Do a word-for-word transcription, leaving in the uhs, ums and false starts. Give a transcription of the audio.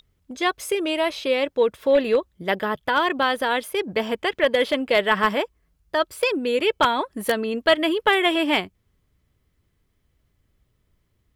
जब से मेरा शेयर पोर्टफोलियो लगातार बाजार से बेहतर प्रदर्शन कर रहा है, तब से मेरे पाँव ज़मीन पर नहीं पड़ रहे हैं।